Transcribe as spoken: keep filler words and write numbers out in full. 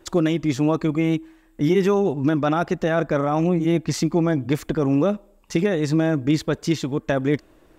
इसको नहीं पीसूँगा क्योंकि ये जो मैं बना के तैयार कर रहा हूँ ये किसी को मैं गिफ्ट करूँगा, ठीक है। इसमें बीस पच्चीस को टैबलेट